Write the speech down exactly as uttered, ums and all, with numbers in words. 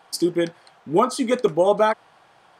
stupid. Once you get the ball back,